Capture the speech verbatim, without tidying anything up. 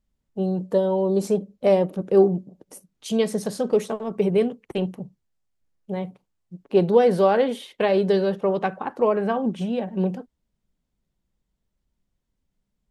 Então, eu me sen- é, eu tinha a sensação que eu estava perdendo tempo, né? Porque duas horas para ir, duas horas para voltar, quatro horas ao dia é muita